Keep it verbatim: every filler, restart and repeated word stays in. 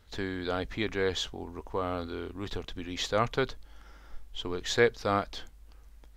to the I P address will require the router to be restarted. So we accept that,